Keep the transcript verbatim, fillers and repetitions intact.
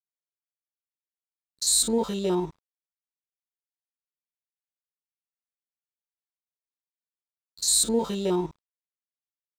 Souriant. Souriant.